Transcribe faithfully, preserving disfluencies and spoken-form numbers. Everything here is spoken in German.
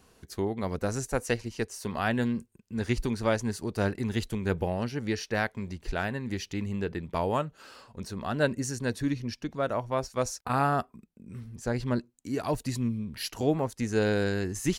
gezogen. Aber das ist tatsächlich jetzt zum einen ein richtungsweisendes Urteil in Richtung der Branche. Wir stärken die Kleinen, wir stehen hinter den Bauern. Und zum anderen ist es natürlich ein Stück weit auch was, was A, sage ich mal, auf diesen Strom, auf diese Sicht